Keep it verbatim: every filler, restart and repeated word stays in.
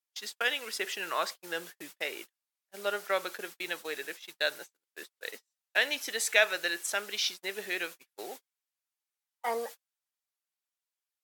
She's phoning reception and asking them who paid. A lot of drama could have been avoided if she'd done this in the first place. Only to discover that it's somebody she's never heard of before. And